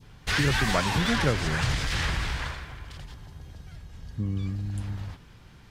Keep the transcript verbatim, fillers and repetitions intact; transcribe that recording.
이가 좀 많이 힘들더라고요. 음.